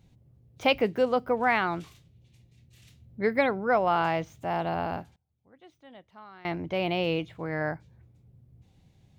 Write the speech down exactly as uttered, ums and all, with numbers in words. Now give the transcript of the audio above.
take a good look around, you're going to realize that uh, we're just in a time, day and age where